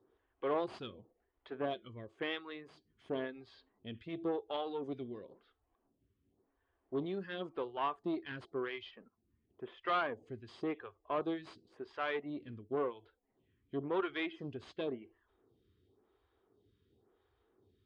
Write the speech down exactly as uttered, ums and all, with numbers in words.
but also to that of our families, friends, and people all over the world. When you have the lofty aspiration to strive for the sake of others, society, and the world, your motivation to study